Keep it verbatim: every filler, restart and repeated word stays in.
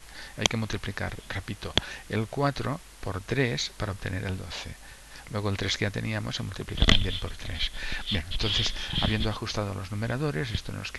Hay que multiplicar, repito, el cuatro por tres para obtener el doce. Luego el tres que ya teníamos se multiplica también por tres. Bien, entonces, habiendo ajustado los numeradores, esto nos queda